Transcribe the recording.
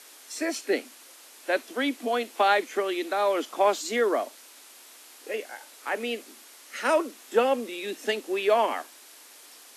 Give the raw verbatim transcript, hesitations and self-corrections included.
insisting that three point five trillion dollars costs zero. I mean, how dumb do you think we are?